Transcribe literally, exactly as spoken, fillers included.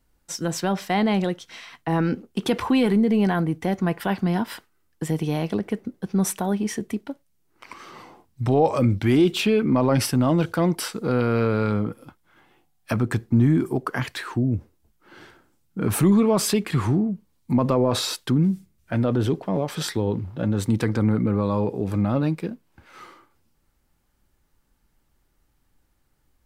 Dat is wel fijn eigenlijk. Um, ik heb goede herinneringen aan die tijd, maar ik vraag me af, ben jij eigenlijk het, het nostalgische type? Boah, een beetje, maar langs de andere kant uh, heb ik het nu ook echt goed. Uh, vroeger was het zeker goed, maar dat was toen. En dat is ook wel afgesloten. En dat is niet dat ik daar nooit meer wel over nadenken.